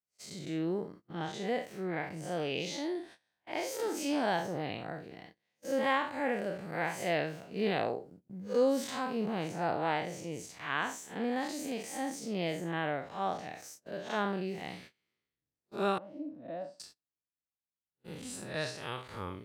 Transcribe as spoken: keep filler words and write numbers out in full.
you market regulation. I still see how that's a winning argument. So that part of the progressive, you know, those talking points about why this needs passed, I mean, that just makes sense to me as a matter of politics. But Tom, what do you think? Well, I think this is this outcome.